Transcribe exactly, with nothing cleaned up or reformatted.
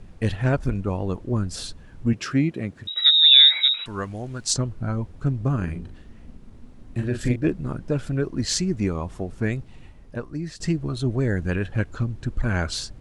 It happened all at once. Retreat and for a moment somehow combined. And if he did not definitely see the awful thing, at least he was aware that it had come to pass.